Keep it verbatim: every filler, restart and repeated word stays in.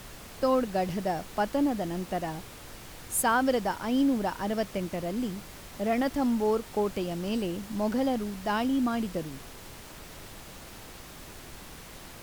ಚಿತ್ತೋಡ್‌ಗಢದ ಪತನದ ನಂತರ ಸಾವಿರದ ಐನೂರ ಅರವತ್ತೆಂಟರಲ್ಲಿ ರಣಥಂಬೋರ್ ಕೋಟೆಯ ಮೇಲೆ ಮೊಘಲರು ದಾಳಿ ಮಾಡಿದರು.